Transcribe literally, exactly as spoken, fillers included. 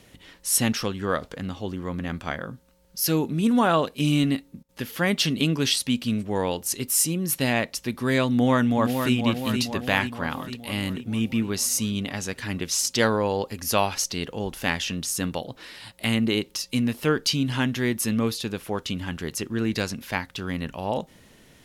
Central Europe and the Holy Roman Empire. So meanwhile, in the French and English-speaking worlds, it seems that the Grail more and more, more faded and more, into more, the more, background more, more, and more, maybe was seen as a kind of sterile, exhausted, old-fashioned symbol. And it, in the thirteen hundreds and most of the fourteen hundreds, it really doesn't factor in at all.